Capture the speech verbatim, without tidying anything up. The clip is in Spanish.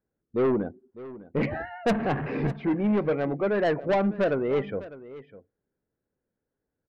De una, de una. Juninho Pernambucano era el Juanfer de ellos.